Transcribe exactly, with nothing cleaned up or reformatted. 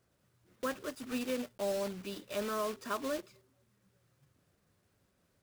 What was written on the emerald tablet?